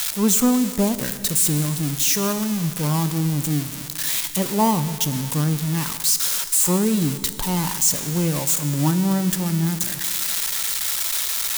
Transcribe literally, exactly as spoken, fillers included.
It was really better to feel him surely and broadly indeed, at large in the great house, free to pass at will from one room to another.